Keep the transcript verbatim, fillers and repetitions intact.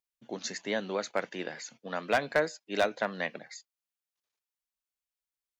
Consistia en dues partides, una amb blanques i l'altra amb negres.